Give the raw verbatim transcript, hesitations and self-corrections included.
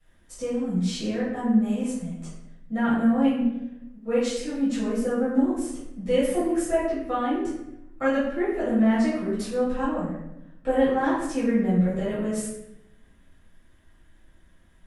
still in sheer amazement, not knowing which to rejoice over most, this unexpected find, or the proof of the magic root's real power. But at last he remembered that it was